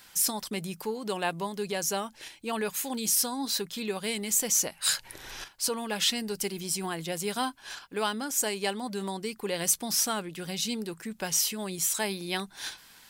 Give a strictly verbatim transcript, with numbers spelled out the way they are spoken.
centres médicaux dans la bande de Gaza et en leur fournissant ce qui leur est nécessaire. Selon la chaîne de télévision Al Jazeera, le Hamas a également demandé que les responsables du régime d'occupation israélien